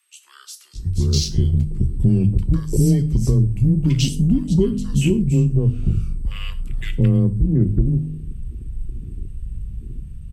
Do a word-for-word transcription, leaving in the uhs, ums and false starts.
Estás por conta da vida dos dois. Primeiro,